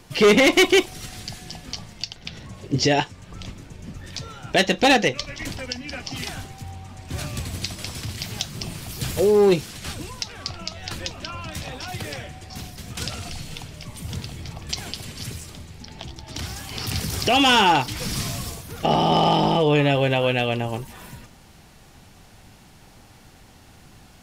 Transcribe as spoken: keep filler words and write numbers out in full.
¿Qué? Ya. Espérate, espérate. Uy. ¡Toma! Ah, oh, buena, buena, buena, buena, buena.